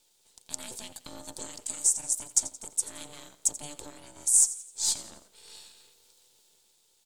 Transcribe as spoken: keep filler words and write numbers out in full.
And I thank all the Blackcasters that took the time out to be a part of this show.